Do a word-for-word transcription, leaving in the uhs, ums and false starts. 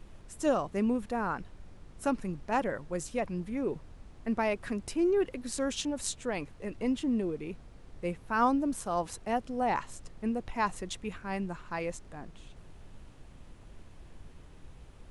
Still, they moved on. Something better was yet in view, and by a continued exertion of strength and ingenuity, they found themselves at last in the passage behind the highest bench.